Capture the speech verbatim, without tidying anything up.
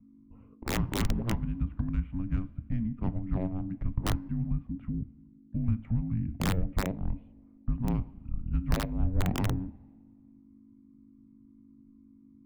I don't have any discrimination against any type of genre because I do listen to literally all genres. There's not a genre where I don't